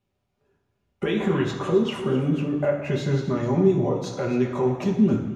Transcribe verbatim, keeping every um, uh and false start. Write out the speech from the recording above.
Baker is close friends with actresses Naomi Watts and Nicole Kidman.